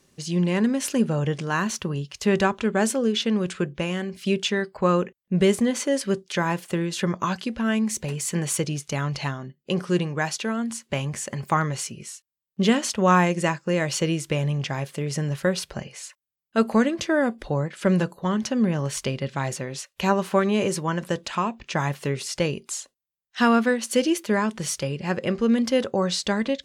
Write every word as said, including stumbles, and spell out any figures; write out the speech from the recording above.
unanimously voted last week to adopt a resolution which would ban future, quote, businesses with drive-thrus from occupying space in the city's downtown, including restaurants, banks, and pharmacies. Just why exactly are cities banning drive-thrus in the first place? According to a report from the Quantum Real Estate Advisors, California is one of the top drive-thru states. However, cities throughout the state have implemented or started